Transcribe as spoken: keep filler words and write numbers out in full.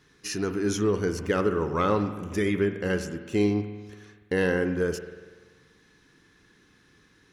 The nation of Israel has gathered around David as the king, and uh,